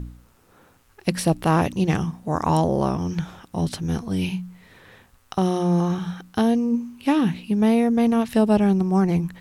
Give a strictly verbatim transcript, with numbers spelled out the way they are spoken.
Except that, you know, we're all alone, ultimately. Uh, and yeah, you may or may not feel better in the morning.